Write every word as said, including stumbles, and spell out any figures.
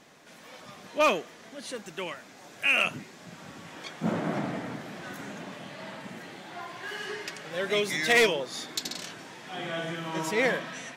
Whoa! Let's shut the door. Ugh. And there goes the tables. It's here.